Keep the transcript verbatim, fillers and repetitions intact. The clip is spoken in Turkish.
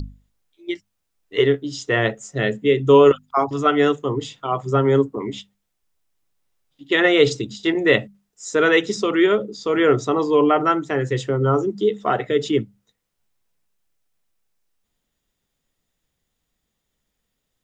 İngiliz Elif işte evet, evet. Bir doğru. Hafızam yanıltmamış. Hafızam yanıltmamış. İki öne geçtik. Şimdi sıradaki soruyu soruyorum. Sana zorlardan bir tane seçmem lazım ki farkı açayım.